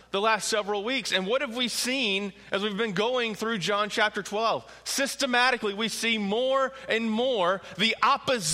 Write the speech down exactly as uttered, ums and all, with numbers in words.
the last several weeks. And what have we seen as we've been going through John chapter twelve? Systematically, we see more and more the opposition